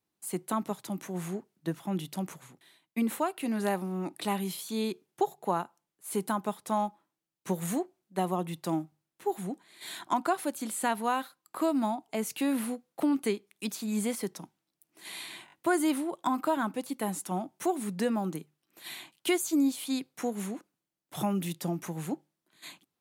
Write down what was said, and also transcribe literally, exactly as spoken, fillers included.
c'est important pour vous de prendre du temps pour vous. Une fois que nous avons clarifié pourquoi c'est important pour vous d'avoir du temps pour vous, encore faut-il savoir comment est-ce que vous comptez utiliser ce temps. Posez-vous encore un petit instant pour vous demander que signifie pour vous prendre du temps pour vous ?